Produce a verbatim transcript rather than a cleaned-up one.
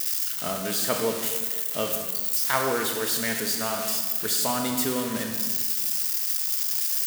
Um, there's a couple of, of hours where Samantha's not responding to him, and